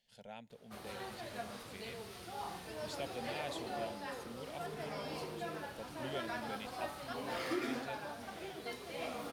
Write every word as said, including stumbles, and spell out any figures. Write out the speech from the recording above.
geraamte onderdelen die zitten er ongeveer in. De stap daarna is om dan vloer af te doen. Dat vloer en dan niet afvoeren.